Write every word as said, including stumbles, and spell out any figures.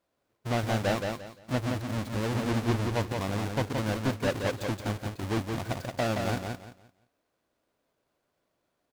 nine hand out, never meant to be to me, I really wouldn't give up money, I probably only did get like two pounds fifty a week, I had to earn that.